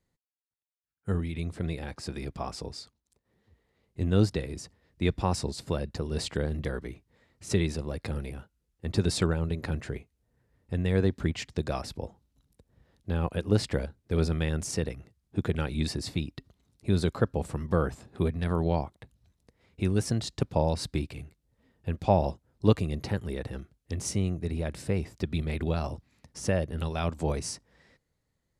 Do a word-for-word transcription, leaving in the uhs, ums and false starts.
A reading from the Acts of the Apostles. In those days, the apostles fled to Lystra and Derbe, cities of Lycaonia, and to the surrounding country, and there they preached the gospel. Now at Lystra there was a man sitting, who could not use his feet. He was a cripple from birth, who had never walked. He listened to Paul speaking, and Paul, looking intently at him, and seeing that he had faith to be made well, said in a loud voice,